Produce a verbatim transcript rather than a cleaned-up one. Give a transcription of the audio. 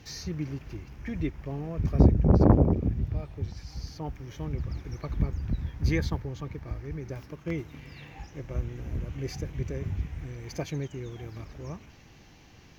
Possibilité. Tout dépend de la trajectoire. Il n'est pas que cent pour cent, ne pas capable de dire cent pour cent qui est pareil, mais d'après eh ben, la station météo de Bakwa,